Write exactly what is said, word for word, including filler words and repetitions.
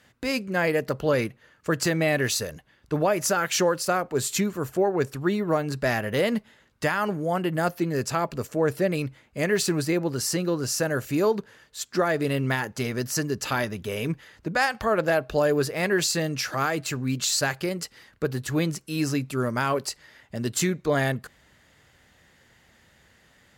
Big night at the plate for Tim Anderson. The White Sox shortstop was two for four with three runs batted in. Down one to nothing in the top of the fourth inning, Anderson was able to single to center field, driving in Matt Davidson to tie the game. The bad part of that play was Anderson tried to reach second, but the Twins easily threw him out, and the Toot Bland